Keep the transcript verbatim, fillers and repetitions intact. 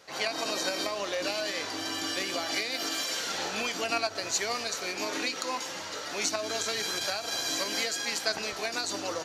Aquí a conocer la bolera de, de Ibagué, muy buena la atención, estuvimos rico, muy sabroso disfrutar, son diez pistas muy buenas, homologadas.